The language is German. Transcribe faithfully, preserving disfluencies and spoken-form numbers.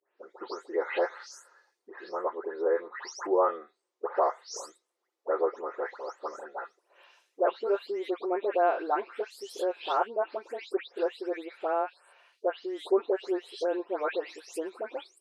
Und zukünftiger Chef ist immer noch mit denselben Strukturen befasst. Und da sollte man vielleicht mal was dran ändern. Glaubst du, dass die Dokumente da langfristig äh, Schaden davon kriegt? Gibt es vielleicht sogar die Gefahr, dass sie grundsätzlich äh, nicht mehr weiter existieren könnte?